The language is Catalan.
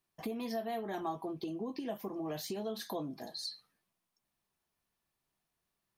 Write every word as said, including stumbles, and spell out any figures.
Té més a veure amb el contingut i la formulació dels contes.